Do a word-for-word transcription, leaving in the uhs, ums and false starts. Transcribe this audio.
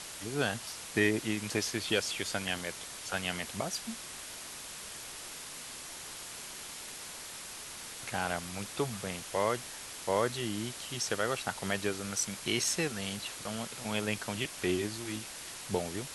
Pois é. E, e não sei se você já assistiu Saneamento, Saneamento Básico. Cara, muito bem. Pode, pode ir que você vai gostar. Comédia assim, excelente. Um, um elencão de peso e bom, viu?